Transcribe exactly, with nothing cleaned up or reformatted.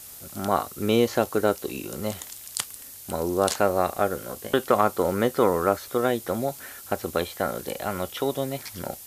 まあ、名作だというね、まあ、噂があるので。それと、あと、メトロラストライトも発売したので、あの、ちょうどね、の